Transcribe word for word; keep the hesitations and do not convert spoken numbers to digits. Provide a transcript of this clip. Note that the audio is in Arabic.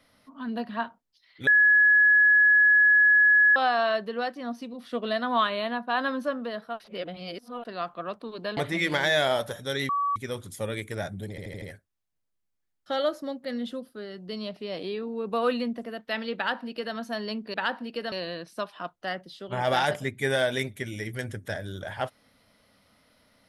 عندك حق. لا. هو دلوقتي نصيبه في شغلانة معينة، فأنا مثلا بخاف يعني في العقارات، وده اللي ما تيجي مخليني. معايا تحضري كده وتتفرجي كده على الدنيا ايه؟ خلاص ممكن نشوف الدنيا فيها ايه، وبقول لي انت كده بتعمل ايه، ابعت لي كده مثلا لينك، ابعت لي كده الصفحة بتاعة الشغل انا هبعت بتاعتك. لك كده لينك الايفنت بتاع الحفله.